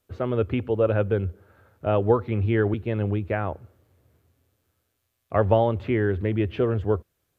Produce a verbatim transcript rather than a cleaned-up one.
some of the people that have been uh, working here week in and week out. Our volunteers, maybe a children's work